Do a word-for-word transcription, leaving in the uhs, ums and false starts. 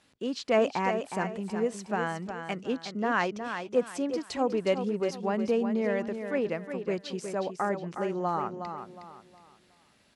Each day each added day something added to his fund, fund, and each and night, night it seemed to Toby that he was one day nearer the freedom for which he so ardently longed.